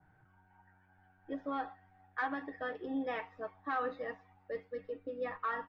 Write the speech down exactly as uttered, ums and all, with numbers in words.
Use for alphabetical index of parishes with Wikipedia articles.